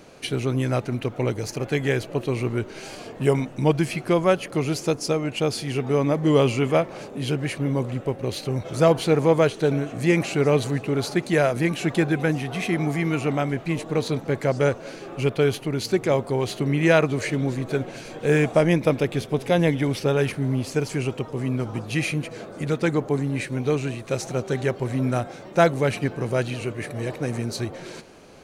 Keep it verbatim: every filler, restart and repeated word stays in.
Myślę, że nie na tym to polega. Strategia jest po to, żeby ją modyfikować, korzystać cały czas i żeby ona była żywa i żebyśmy mogli po prostu zaobserwować ten większy rozwój turystyki, a większy kiedy będzie. Dzisiaj mówimy, że mamy pięć procent P K B, że to jest turystyka, około stu miliardów się mówi. Ten, yy, pamiętam takie spotkania, gdzie ustalaliśmy w ministerstwie, że to powinno być dziesięć i do tego powinniśmy dążyć i ta strategia powinna tak właśnie prowadzić, żebyśmy jak najwięcej